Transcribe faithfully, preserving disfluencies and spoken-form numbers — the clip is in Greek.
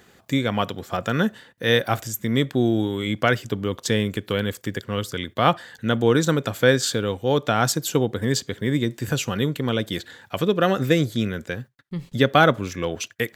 Τι γαμάτο που θα ήταν, ε, αυτή τη στιγμή που υπάρχει το blockchain και το εν εφ τι technology κτλ., να μπορείς να μεταφέρεις, ξέρω εγώ, τα assets σου από παιχνίδι σε παιχνίδι, γιατί θα σου ανοίγουν και μαλακίες. Αυτό το πράγμα δεν γίνεται mm. για πάρα πολλούς λόγους. Ε,